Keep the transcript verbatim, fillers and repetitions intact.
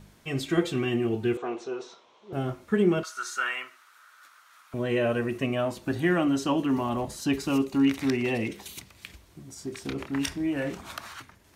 Instruction manual differences, uh, pretty much the same layout, everything else, but here on this older model, six oh three three eight, six oh three three eight,